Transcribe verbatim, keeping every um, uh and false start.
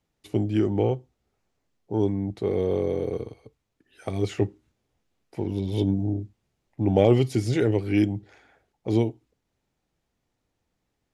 von dir immer. Und äh, ja, ich glaube, so, so ein, normal würdest du jetzt nicht einfach reden. Also,